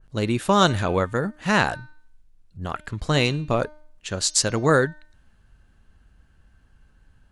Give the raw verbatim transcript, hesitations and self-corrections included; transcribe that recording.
Lady Fawn, however, had not complained, but just said a word.